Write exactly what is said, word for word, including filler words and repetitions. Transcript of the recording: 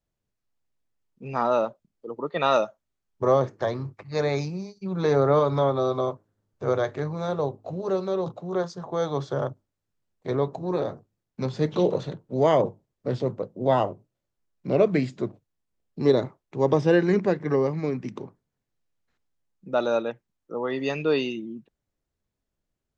Nada, te lo juro que nada. Bro, está increíble, bro. No, no, no. De verdad que es una locura, una locura ese juego. O sea, qué locura. No sé cómo, o sea, wow. Me sorpre- wow. No lo has visto. Mira, tú vas a pasar el link para que lo veas un momentico. Dale, dale. Lo voy viendo y